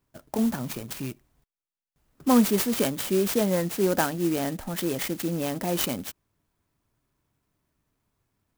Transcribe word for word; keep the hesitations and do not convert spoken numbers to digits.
工党选区。孟奇斯选区现任自由党议员，同时也是今年该选区